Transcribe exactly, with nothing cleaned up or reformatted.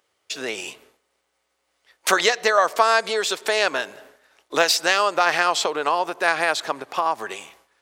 thee. For yet there are five years of famine, lest thou and thy household and all that thou hast come to poverty.